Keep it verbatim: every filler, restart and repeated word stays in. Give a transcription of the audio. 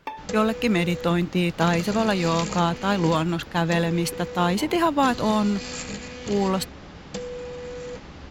jollekin meditointia tai se voi olla joogaa tai luonnoskävelemistä tai sitten ihan vaan, että on kuulosta